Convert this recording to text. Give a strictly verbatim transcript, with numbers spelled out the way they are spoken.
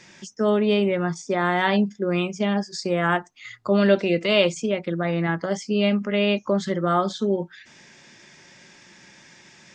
historia y demasiada influencia en la sociedad, como lo que yo te decía, que el vallenato ha siempre conservado su